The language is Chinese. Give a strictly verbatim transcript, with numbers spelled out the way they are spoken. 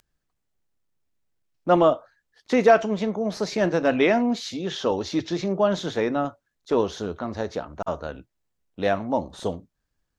那么这家中兴公司现在的联席首席执行官是谁呢？就是刚才讲到的梁孟松。